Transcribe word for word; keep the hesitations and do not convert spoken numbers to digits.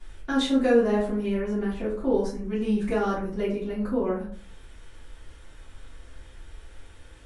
I shall go there from here as a matter of course and relieve guard with Lady Glencora.